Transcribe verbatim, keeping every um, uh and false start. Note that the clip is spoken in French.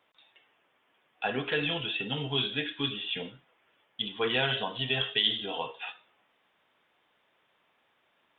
À l'occasion de ses nombreuses expositions, il voyage dans divers pays d'Europe.